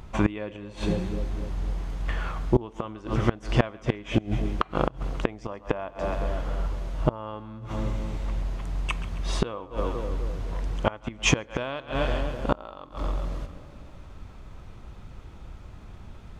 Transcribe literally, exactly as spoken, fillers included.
for the edges. Rule of thumb is it prevents cavitation, uh, things like that. Um, so, after you've checked that, um,